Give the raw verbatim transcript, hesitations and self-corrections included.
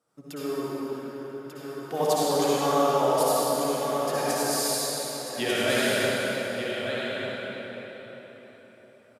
through, through Baltimore, Chicago, Austin, Texas. Yeah, right.